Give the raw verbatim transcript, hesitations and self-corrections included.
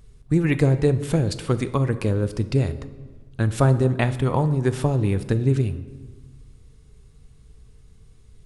We regard them first for the oracle of the dead, and find them after only the folly of the living.